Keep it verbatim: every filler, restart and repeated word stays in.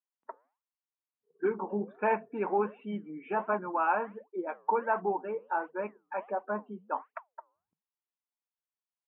Le groupe s'inspire aussi du japanoise et a collaboré avec Akapacitan.